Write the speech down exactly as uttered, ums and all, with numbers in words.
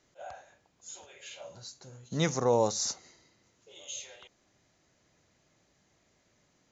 невроз